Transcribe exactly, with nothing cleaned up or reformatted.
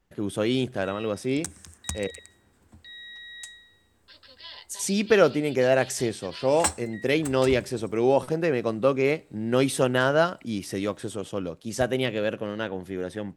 que uso Instagram, algo así. Eh, sí, pero tienen que dar acceso. Yo entré y no di acceso, pero hubo gente que me contó que no hizo nada y se dio acceso solo. Quizá tenía que ver con una configuración